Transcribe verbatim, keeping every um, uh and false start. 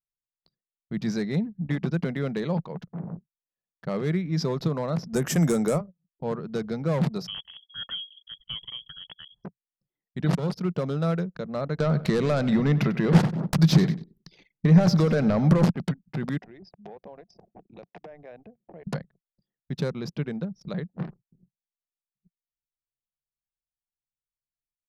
which is again due to the twenty-one day lockout. Kaveri is also known as Dakshin Ganga or the Ganga of the South. It flows through Tamil Nadu, Karnataka, Kerala and Union Territory of Puducherry. It has got a number of tributaries both on its left bank and right bank, which are listed in the slide.